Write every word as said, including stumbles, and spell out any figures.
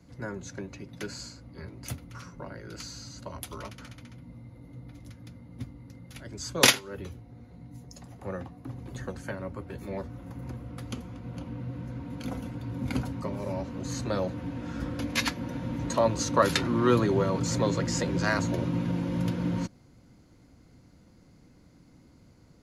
Now I'm just going to take this and pry this stopper up. I can smell it already. I want to turn the fan up a bit more. God awful smell. Tom described it really well. It smells like Satan's asshole.